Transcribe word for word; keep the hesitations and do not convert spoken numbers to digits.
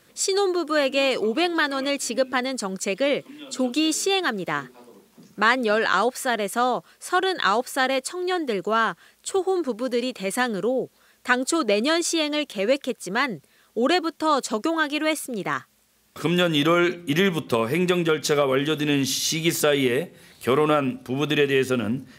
신혼부부에게 오백만 원을 지급하는 정책을 조기 시행합니다. 만 열아홉 살에서 서른아홉 살의 청년들과 초혼 부부들이 대상으로 당초 내년 시행을 계획했지만 올해부터 적용하기로 했습니다. 금년 일월 일일부터 행정 절차가 완료되는 시기 사이에 결혼한 부부들에 대해서는